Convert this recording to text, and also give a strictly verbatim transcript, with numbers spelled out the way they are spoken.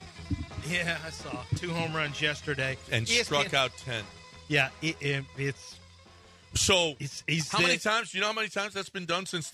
Yeah, I saw two home runs yesterday. And E S P N struck out ten. Yeah, it, it, it's... So, it's, he's, how many times? Do you know how many times that's been done since